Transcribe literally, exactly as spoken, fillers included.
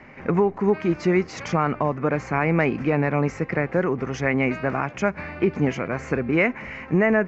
Vuk Vukićević, član odbora sajma i generalni sekretar Udruženja izdavača i knjižara Srbije, Nenad